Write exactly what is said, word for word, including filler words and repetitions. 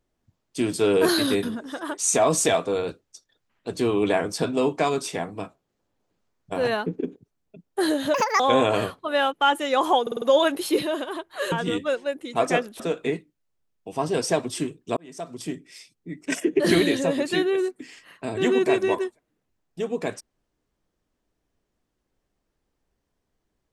就这一点小小的，呃就两层楼高的墙嘛，啊，对啊，哦，呃，后面发现有好多问题，他的问题，问问题就好像开始出，这诶，我发现我下不去，然后也上不去，就有点上不对对去，对啊，又不对对敢往，对对，又不敢